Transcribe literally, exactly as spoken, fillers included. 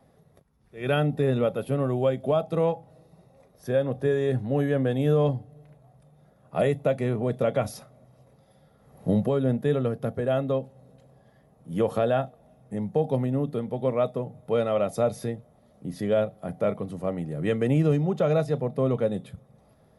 Integrantes del Batallón Uruguay cuatro, sean ustedes muy bienvenidos a esta que es vuestra casa. Un pueblo entero los está esperando y ojalá en pocos minutos, en poco rato, puedan abrazarse y llegar a estar con su familia. Bienvenidos y muchas gracias por todo lo que han hecho.